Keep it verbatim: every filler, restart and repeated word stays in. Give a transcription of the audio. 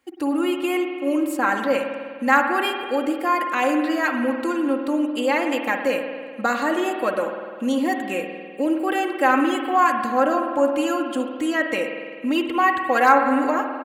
ᱛᱩᱨᱩᱭ ᱜᱮᱞ ᱯᱩᱱ ᱥᱟᱞ ᱨᱮ ᱱᱟᱜᱚᱨᱤᱠ ᱚᱫᱷᱤᱠᱟᱨ ᱟᱹᱭᱤᱱ ᱨᱮᱭᱟᱜ ᱢᱩᱛᱩᱞ ᱧᱩᱛᱩᱢ ᱮᱭᱟᱭ ᱞᱮᱠᱟᱛᱮ, ᱵᱟᱦᱟᱞᱤᱭᱟᱹ ᱠᱚᱫᱚ ᱱᱤᱦᱟᱹᱛ ᱜᱮ ᱩᱱᱠᱩᱨᱮᱱ ᱠᱟᱹᱢᱤᱭᱟᱹ ᱠᱚᱣᱟᱜ ᱫᱷᱚᱨᱚᱢ ᱯᱟᱹᱛᱭᱟᱹᱣ ᱡᱩᱠᱛᱤᱭᱟᱛᱮ ᱢᱤᱴᱢᱟᱴ ᱠᱚᱨᱟᱣ ᱦᱩᱭᱩᱜᱼᱟ